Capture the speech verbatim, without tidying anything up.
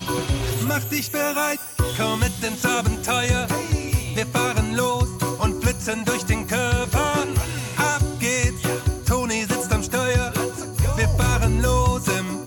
Mach dich bereit, komm mit ins Abenteuer. Wir fahren los und blitzen durch den Körper. Ab geht's, Toni sitzt am Steuer. Wir fahren los im